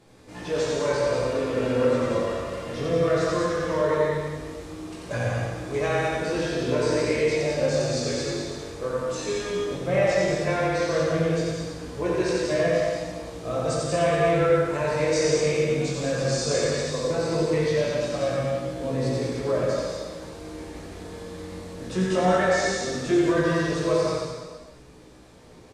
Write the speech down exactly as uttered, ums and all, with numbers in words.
Just west of the Linden Reservoir. Doing our storage targeting, we have positions of S A eights and S A sixes. There are two advancing battalion spread units with this advance. Uh, this battalion here has the S A eight and this one has a six. So that's the location at this time on these two threats. The two targets, the two bridges, just west of